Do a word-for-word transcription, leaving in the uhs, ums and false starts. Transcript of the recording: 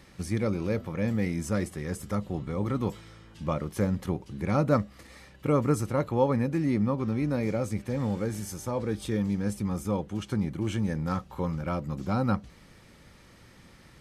Zirali lepo vreme i zaista jeste tako u Beogradu, bar u centru grada. Prva brza traka u ovoj nedelji, mnogo novina i raznih tema u vezi sa saobraćajem i mestima za opuštanje i druženje nakon radnog dana.